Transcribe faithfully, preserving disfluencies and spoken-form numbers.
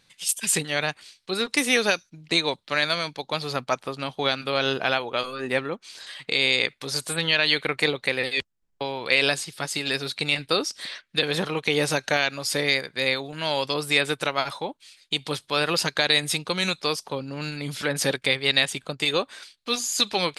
Esta señora, pues es que sí, o sea, digo, poniéndome un poco en sus zapatos, ¿no? Jugando al, al abogado del diablo, eh, pues esta señora yo creo que lo que le dio él así fácil de sus quinientos debe ser lo que ella saca, no sé, de uno o dos días de trabajo y pues poderlo sacar en cinco minutos con un influencer que viene así contigo, pues supongo